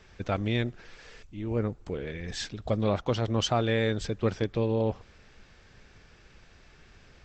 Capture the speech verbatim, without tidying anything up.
también. Y bueno, pues cuando las cosas no salen, se tuerce todo.